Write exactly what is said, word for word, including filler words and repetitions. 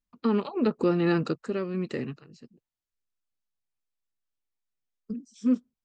あの、音楽はね、なんかクラブみたいな感じ。うん。